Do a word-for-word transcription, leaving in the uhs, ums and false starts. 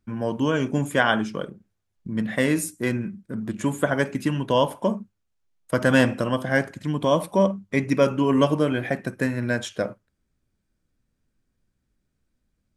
الموضوع يكون فيه عالي شوية، من حيث ان بتشوف في حاجات كتير متوافقة، فتمام. طالما في حاجات كتير متوافقة، ادي بقى الضوء الأخضر للحتة التانية اللي هتشتغل.